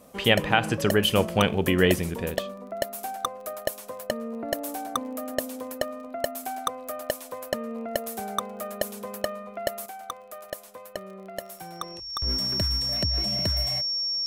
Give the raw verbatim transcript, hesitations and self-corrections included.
P M past its original point will be raising the pitch.